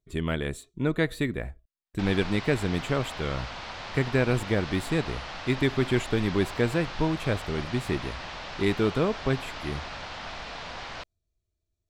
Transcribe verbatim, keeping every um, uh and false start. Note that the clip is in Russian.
молясь, ну как всегда. Ты наверняка замечал, что когда разгар беседы, и ты хочешь что-нибудь сказать, поучаствовать в беседе, и тут опачки.